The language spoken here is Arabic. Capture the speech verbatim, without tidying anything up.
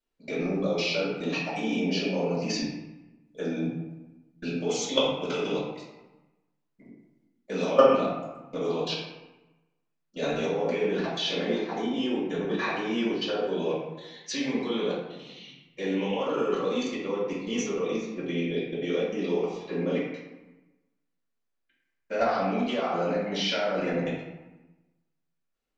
الجنوب او الشرق الحقيقي مش المغناطيسي. ال- البوصله بتضغط، الهرم لا، ما بيضغطش. يعني هو جايب الح- الشمال الحقيقي والجنوب الحقيقي والشرق والغرب. سيبك من كل ده، الممر الرئيسي اللي هو الدهليز الرئيسي اللي, بي... اللي بيؤدي لغرفه الملك، ده عمودي على نجم الشعره اليمنيه.